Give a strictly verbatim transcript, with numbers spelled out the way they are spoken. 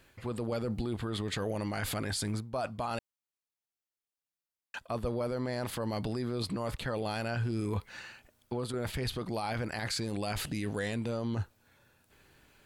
with the weather bloopers, which are one of my funniest things. But Bonnie, uh, the weatherman from, I believe it was North Carolina, who was doing a Facebook Live and accidentally left the random